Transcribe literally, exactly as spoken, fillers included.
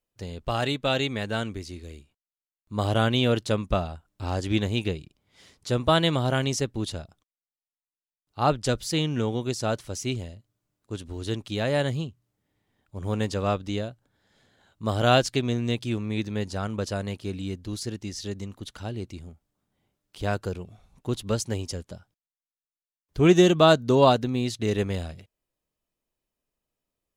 पारी पारी मैदान भेजी गई। महारानी और चंपा आज भी नहीं गई। चंपा ने महारानी से पूछा, आप जब से इन लोगों के साथ फंसी हैं, कुछ भोजन किया या नहीं? उन्होंने जवाब दिया, महाराज के मिलने की उम्मीद में जान बचाने के लिए दूसरे तीसरे दिन कुछ खा लेती हूँ। क्या करूँ, कुछ बस नहीं चलता। थोड़ी देर बाद दो आदमी इस डेरे में आए।